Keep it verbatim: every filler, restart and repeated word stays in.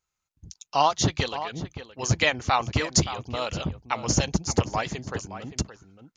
Archer Gilligan was again found guilty of murder and was sentenced to life imprisonment.